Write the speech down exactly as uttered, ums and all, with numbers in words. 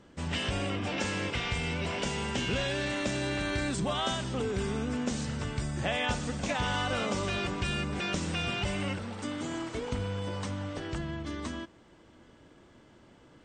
Blues, what blues? Hey, I forgot 'em.